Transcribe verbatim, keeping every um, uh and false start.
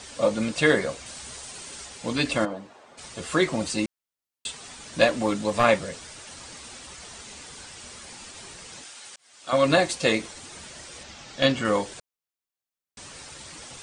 of the material will determine the frequency that wood will vibrate. I will next take and drill